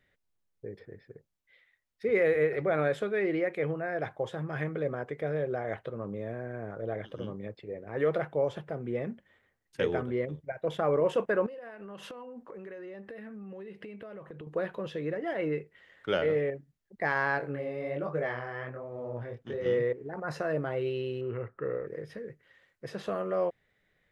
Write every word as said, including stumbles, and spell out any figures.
Sí, sí, sí. Sí, eh, eh, bueno, eso te diría que es una de las cosas más emblemáticas de la gastronomía, de la Ujú. gastronomía chilena. Hay otras cosas también, eh, Seguro. también platos sabrosos, pero mira, no son co- ingredientes muy distintos a los que tú puedes conseguir allá. Y, Claro. eh, carne, los granos, Ujú. este, la masa de maíz, este, ese- esos son los